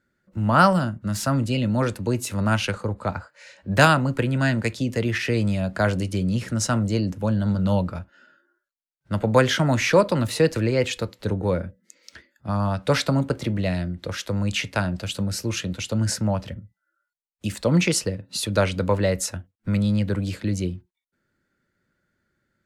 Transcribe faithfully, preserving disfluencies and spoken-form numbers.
Мало на самом деле может быть в наших руках. Да, мы принимаем какие-то решения каждый день, их на самом деле довольно много. Но по большому счету на все это влияет что-то другое. То, что мы потребляем, то, что мы читаем, то, что мы слушаем, то, что мы смотрим. И в том числе сюда же добавляется мнение других людей.